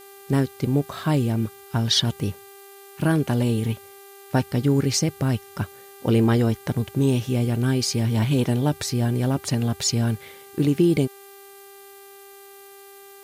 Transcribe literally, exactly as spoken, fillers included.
näytti Mukhayyam al-Shati, rantaleiri, vaikka juuri se paikka oli majoittanut miehiä ja naisia ja heidän lapsiaan ja lapsenlapsiaan yli viiden